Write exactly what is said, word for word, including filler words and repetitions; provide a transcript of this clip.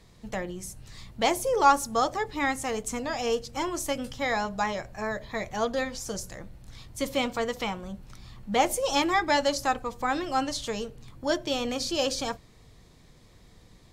thirties. Bessie lost both her parents at a tender age and was taken care of by her, her, her elder sister to fend for the family. Betsy and her brother started performing on the street with the initiation of